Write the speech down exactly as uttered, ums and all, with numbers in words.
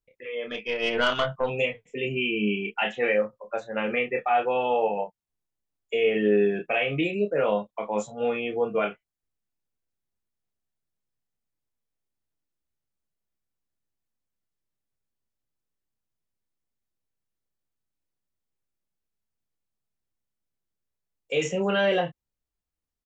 Eh, me quedé nada más con Netflix y H B O. Ocasionalmente pago el Prime Video, pero para cosas muy puntuales. Esa es una de las